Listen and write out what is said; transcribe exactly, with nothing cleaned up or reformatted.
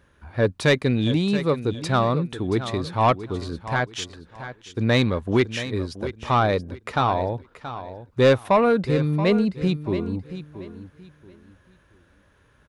had taken leave of the town to which his heart was attached, the name of which is the Pied Cow, there followed him many people